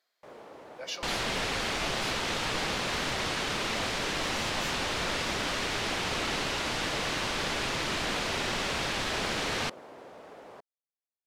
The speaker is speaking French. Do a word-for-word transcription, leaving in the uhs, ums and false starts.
La chance.